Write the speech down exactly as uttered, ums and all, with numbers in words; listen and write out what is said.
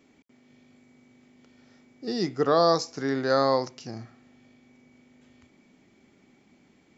игра стрелялки